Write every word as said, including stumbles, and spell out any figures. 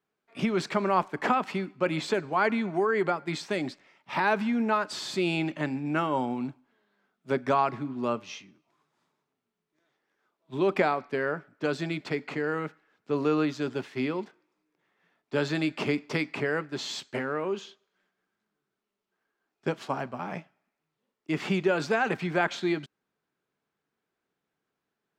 he was coming off the cuff, he, but he said, why do you worry about these things? Have you not seen and known the God who loves you? Look out there. Doesn't he take care of the lilies of the field? Doesn't he take care of the sparrows that fly by? If he does that, if you've actually observed,